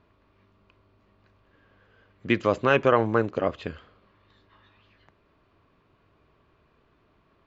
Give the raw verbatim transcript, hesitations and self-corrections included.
битва снайпером в майнкрафте